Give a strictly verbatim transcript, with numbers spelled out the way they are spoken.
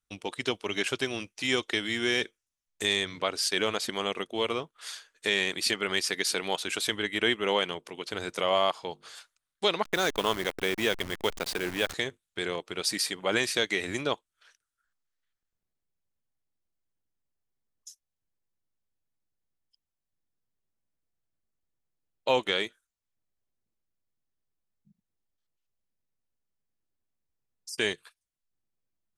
un poquito porque yo tengo un tío que vive en Barcelona, si mal no recuerdo, eh, y siempre me dice que es hermoso. Y yo siempre quiero ir, pero bueno, por cuestiones de trabajo. Bueno, más que nada económicas, creería que me cuesta hacer el viaje, pero, pero sí, sí. Valencia, que es lindo. Ok, sí,